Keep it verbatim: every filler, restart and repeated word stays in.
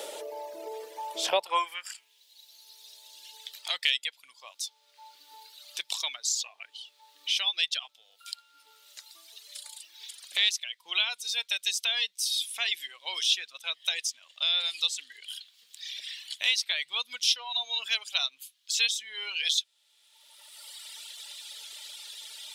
Schat erover. Oké, okay, ik heb genoeg gehad. Dit programma is saai. Sean, eet je appel op. Eens kijken, hoe laat is het? Het is tijd vijf uur. Oh shit, wat gaat de tijd snel. Uh, dat is een muur. Eens kijken, wat moet Sean allemaal nog hebben gedaan? zes uur is